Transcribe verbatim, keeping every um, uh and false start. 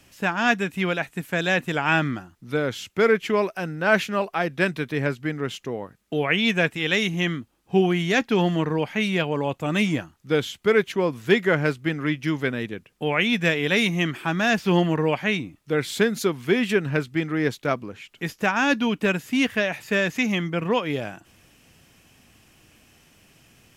السعادة والاحتفالات العامة. Their spiritual and national identity has been restored. أعيدت إليهم هويتهم الروحية والوطنية. Their spiritual vigor has been rejuvenated. أعيد إليهم حماسهم الروحي. Their sense of vision has been reestablished. استعادوا ترسيخ إحساسهم بالرؤية.